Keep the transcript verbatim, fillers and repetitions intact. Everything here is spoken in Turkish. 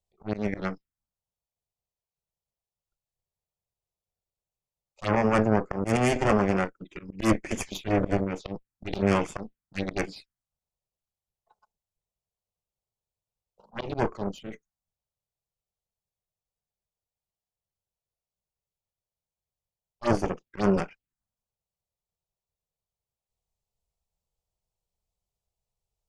Biliyorum. Tamam hadi bakalım. Beni nedir ama genel kültürüm? Bir hiçbir şey bilmiyorsam, bilmiyorsam ne biliriz. Hadi bakalım sür. Hazırım. Gönder.